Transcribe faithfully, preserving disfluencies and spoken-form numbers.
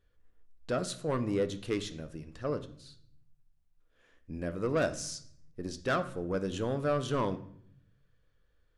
does form the education of the intelligence. Nevertheless, it is doubtful whether Jean Valjean